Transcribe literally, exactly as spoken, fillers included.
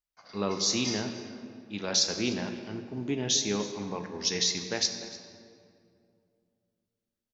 l'alzina i la savina en combinació amb el roser silvestre.